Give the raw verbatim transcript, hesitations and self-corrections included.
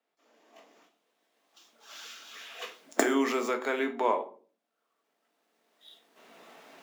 ты уже заколебал